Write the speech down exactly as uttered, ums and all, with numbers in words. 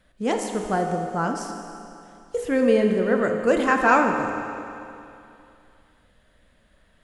"Yes," replied Little Klaus. "You threw me into the river a good half hour ago."